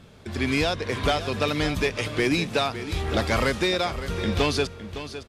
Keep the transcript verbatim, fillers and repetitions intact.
Trinidad está totalmente expedita la carretera, entonces... entonces